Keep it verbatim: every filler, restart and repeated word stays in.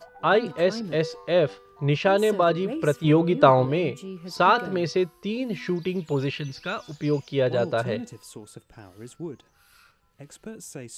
I S S F निशानेबाजी प्रतियोगिताओं में सात में से तीन शूटिंग पोजीशंस का उपयोग किया जाता है।